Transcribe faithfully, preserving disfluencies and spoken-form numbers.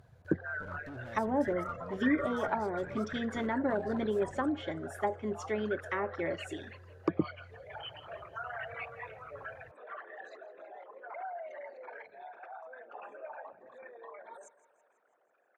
However, V A R contains a number of limiting assumptions that constrain its accuracy.